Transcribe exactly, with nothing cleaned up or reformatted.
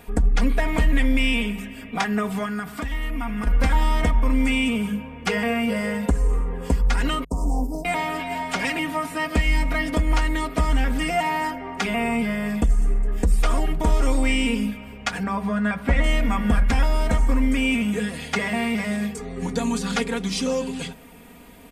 Un tema en mí, manos van a fama, matar por mí, yeah, yeah. Mano todavía, veinticuatro siete atrás do mano todavía, yeah, yeah. Son puro we, manos van a fama, matar por mim, yeah, yeah, yeah. Mudamos a regra do jogo.